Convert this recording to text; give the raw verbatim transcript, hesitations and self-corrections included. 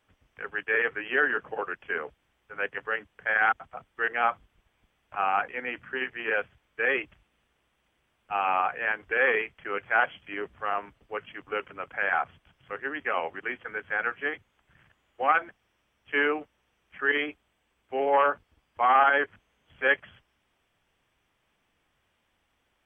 every day of the year you're quarter to. And they can bring bring up uh, any previous date uh, and day to attach to you from what you've lived in the past. So here we go, releasing this energy. One, two, three, four, five, six,